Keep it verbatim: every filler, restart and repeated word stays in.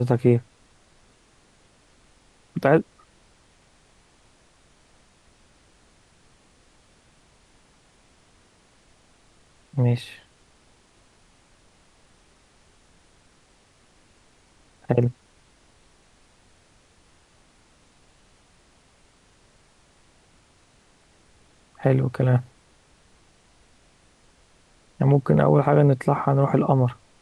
قصتك ايه؟ كنت عايز ماشي. حلو. حلو الكلام. يعني ممكن اول حاجه نطلعها نروح القمر.